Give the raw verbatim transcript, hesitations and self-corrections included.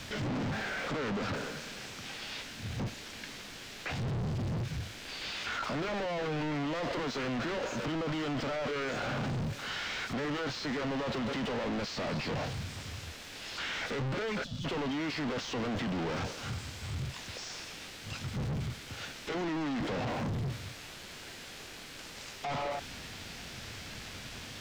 Credo. Andiamo a un altro esempio, prima di entrare nei versi che hanno dato il titolo al messaggio. Ebrei capitolo dieci, verso ventidue. È un invito a